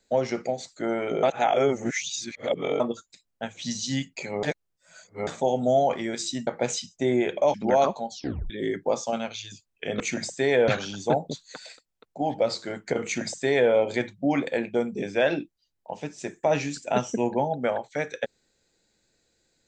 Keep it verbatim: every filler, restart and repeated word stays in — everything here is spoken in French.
Moi, je pense que à eux, je suis capable un physique euh, performant et aussi une capacité hors doit D'accord. consommer les boissons énergisantes. Et tu le sais, euh, énergisantes. Cool, parce que comme tu le sais, euh, Red Bull, elle donne des ailes. En fait, c'est pas juste un slogan, mais en fait,